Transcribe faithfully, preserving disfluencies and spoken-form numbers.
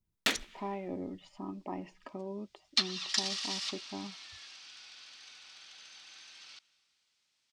Pyre, sung by Scots in South Africa.